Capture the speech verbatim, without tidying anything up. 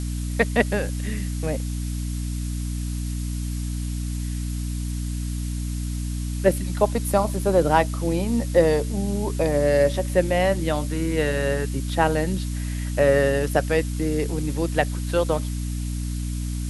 Ouais. Ben, c'est une compétition, c'est ça, de drag queen, heu, où, heu, chaque semaine, ils ont des, heu, des challenges. Heu, ça peut être des au niveau de la couture, donc